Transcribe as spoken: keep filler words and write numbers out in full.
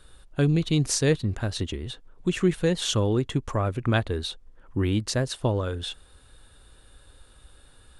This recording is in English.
omitting certain passages which refer solely to private matters, reads as follows.